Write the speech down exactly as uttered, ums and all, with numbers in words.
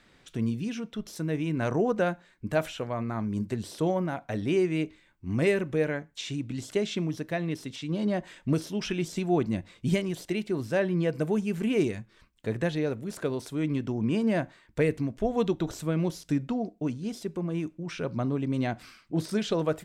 что не вижу тут сыновей народа, давшего нам Мендельсона, Олеви, Мейербера, чьи блестящие музыкальные сочинения мы слушали сегодня. И я не встретил в зале ни одного еврея. Когда же я высказал свое недоумение по этому поводу, то к своему стыду, о, если бы мои уши обманули меня, услышал в ответ